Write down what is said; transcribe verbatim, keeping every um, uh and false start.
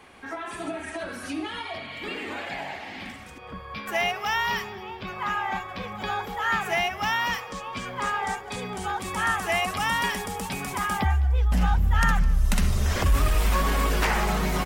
Across the West Coast, united! We win! Say what? The power of the people don't stop! Say what? The power of the people don't stop! Say what?